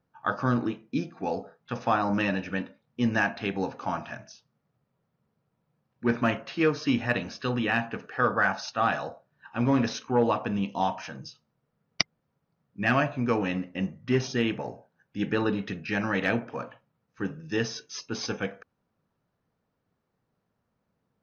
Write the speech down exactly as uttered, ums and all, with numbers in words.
are currently equal to file management in that table of contents. With my T O C heading still the active paragraph style, I'm going to scroll up in the options. Now I can go in and disable the ability to generate output for this specific